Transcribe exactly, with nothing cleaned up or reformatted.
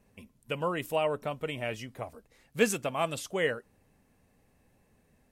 The Murray Flower Company has you covered. Visit them on the square